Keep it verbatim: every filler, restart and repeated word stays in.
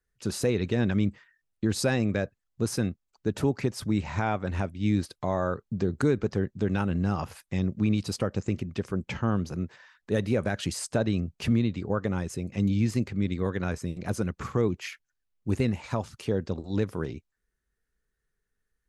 to say it again, I mean, you're saying that, listen, the toolkits we have and have used are, they're good, but they're they're not enough. And we need to start to think in different terms. And the idea of actually studying community organizing and using community organizing as an approach within healthcare delivery